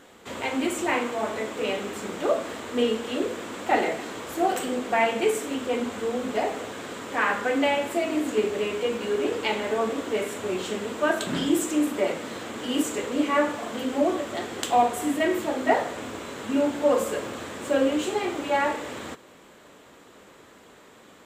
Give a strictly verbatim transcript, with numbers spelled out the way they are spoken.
and this lime water turns into milk in color. So in, by this we can prove that carbon dioxide is liberated during anaerobic respiration because yeast is there. Yeast, we have removed oxygen from the glucose solution and we are